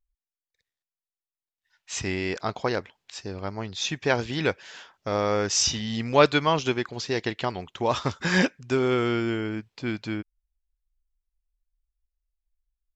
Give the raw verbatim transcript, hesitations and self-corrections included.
C'est incroyable. C'est vraiment une super ville. Euh, si moi demain je devais conseiller à quelqu'un, donc toi, de, de, de